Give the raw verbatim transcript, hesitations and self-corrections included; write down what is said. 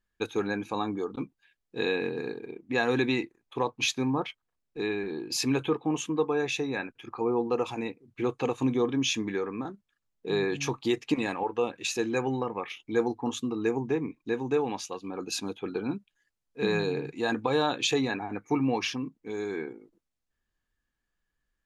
simülatörlerini falan gördüm. Ee, Yani öyle bir tur atmışlığım var. Ee, simülatör konusunda bayağı şey, yani Türk Hava Yolları, hani pilot tarafını gördüğüm için biliyorum ben. Hı Ee, hı. Çok yetkin yani, orada işte level'lar var. Level konusunda, level değil mi? Level D olması lazım herhalde simülatörlerinin. Ee, Hmm. Yani bayağı şey, yani hani full motion, e,